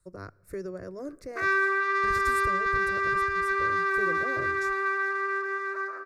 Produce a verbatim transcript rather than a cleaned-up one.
that through the way I launch it. I just to stay up until it was possible through the launch.